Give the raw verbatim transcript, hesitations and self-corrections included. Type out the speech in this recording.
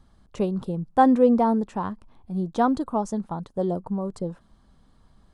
Train came thundering down the track, and he jumped across in front of the locomotive.